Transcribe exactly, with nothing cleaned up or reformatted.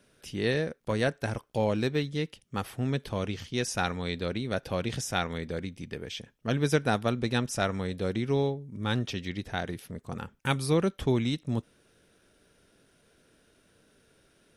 باید در قالب یک مفهوم تاریخی سرمایه‌داری و تاریخ سرمایه‌داری دیده بشه. ولی بذارید اول بگم سرمایه‌داری رو من چجوری تعریف میکنم. ابزار تولید مت...